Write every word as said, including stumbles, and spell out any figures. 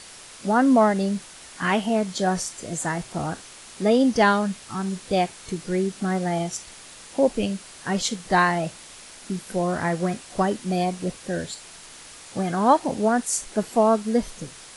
One morning I had just as I thought, lain down on the deck to breathe my last, hoping I should die before I went quite mad with thirst, when all at once the fog lifted,